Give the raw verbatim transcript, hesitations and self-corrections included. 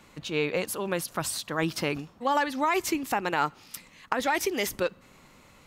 you. It's almost frustrating. While I was writing Femina, I was writing this book